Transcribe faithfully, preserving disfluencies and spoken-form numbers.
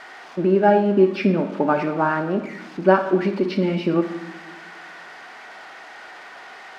bývají většinou považováni za užitečné životní.